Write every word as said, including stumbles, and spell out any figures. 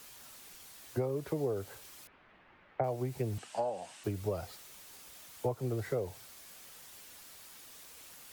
go to work, how we can all be blessed. Welcome to the show.